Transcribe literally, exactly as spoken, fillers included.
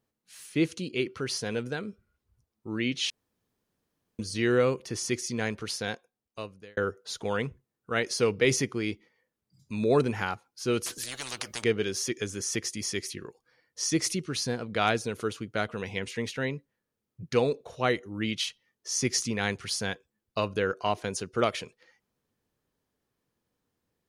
fifty-eight percent of them reach zero to sixty-nine percent of their scoring, right? So basically more than half. So it's, you can look at, think of it as, as the sixty sixty rule. sixty percent of guys in their first week back from a hamstring strain don't quite reach sixty-nine percent of their offensive production.